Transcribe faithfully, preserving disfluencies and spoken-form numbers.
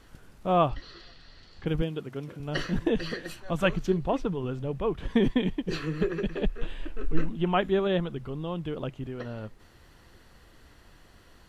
Oh, could have aimed at the gun, couldn't I? I was like, it's impossible, there's no boat. You might be able to aim at the gun though and do it like you do in a